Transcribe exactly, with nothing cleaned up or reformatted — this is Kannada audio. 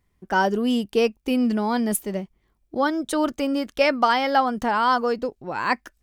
ಯಾಕಾದ್ರೂ ಈ ಕೇಕ್ ತಿಂದ್ನೋ ಅನ್ನಿಸ್ತಿದೆ. ಒಂಚೂರ್ ತಿಂದಿದ್ಕೇ ಬಾಯೆಲ್ಲ ಒಂಥರ ಆಗೋಯ್ತು, ವ್ಯಾಕ್!